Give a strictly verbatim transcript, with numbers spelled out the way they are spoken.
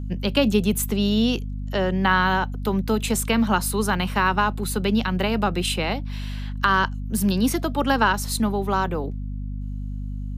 Jaké dědictví na tomto Českém hlasu zanechává působení Andreje Babiše a změní se to podle vás s novou vládou?